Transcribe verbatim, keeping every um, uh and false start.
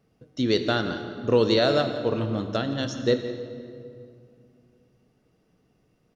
tibetana, rodeada por las montañas del